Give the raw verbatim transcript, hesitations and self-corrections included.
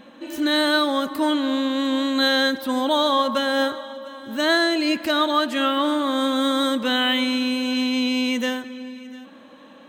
وكنا ترابا ذلك رجع بعيد